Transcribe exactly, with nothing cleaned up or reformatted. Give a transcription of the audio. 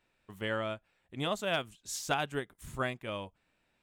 Rivera, and you also have Cedric Franco.